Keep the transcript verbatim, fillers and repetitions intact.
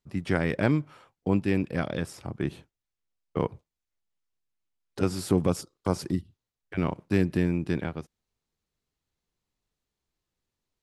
D J I M und den R S habe ich. So, das ist so, was, was ich, genau, den, den, den R S.